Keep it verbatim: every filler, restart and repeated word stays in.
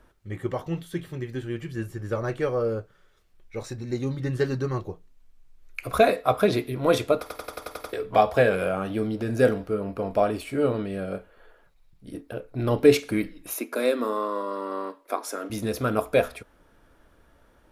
Mais que par contre, tous ceux qui font des vidéos sur YouTube, c'est, c'est des arnaqueurs. Euh, genre, c'est les Yomi Denzel de demain, quoi. Après, après j'ai, moi, j'ai pas. Bah, après, euh, un Yomi Denzel, on peut, on peut en parler si tu veux, hein, mais. Euh... N'empêche que c'est quand même un. Enfin, c'est un businessman hors pair, tu vois.